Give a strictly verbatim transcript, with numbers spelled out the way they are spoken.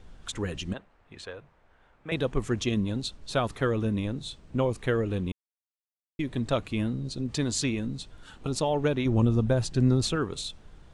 regiment, he said, made up of Virginians, South Carolinians, North Carolinians, Kentuckians, and Tennesseans, but it's already one of the best in the service.